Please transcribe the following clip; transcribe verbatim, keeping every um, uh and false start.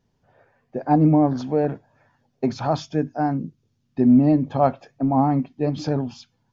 The animals were exhausted, and the men talked among themselves.